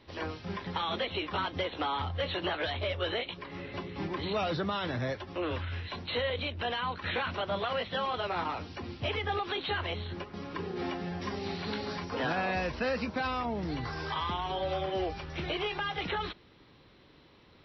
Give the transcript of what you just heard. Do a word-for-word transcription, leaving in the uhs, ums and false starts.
No. Oh, this is bad, this, Mark. This was never a hit, was it? Well, it was a minor hit. Ooh. Turgid, banal crap of the lowest order, Mark. Is it the lovely Travis? No. Uh, thirty pounds. Oh. Is it by the...